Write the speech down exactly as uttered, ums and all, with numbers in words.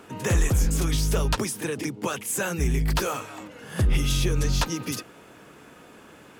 Далец, слышь, встал быстро, ты пацан или кто? Еще начни пить.